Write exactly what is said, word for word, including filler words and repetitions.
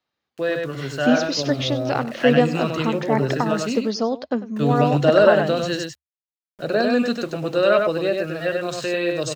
puede These procesar restrictions como on al freedom mismo of tiempo, por contract decirlo are the así, result of tu moral computadora. economy. Entonces, realmente tu computadora podría tener, no sé,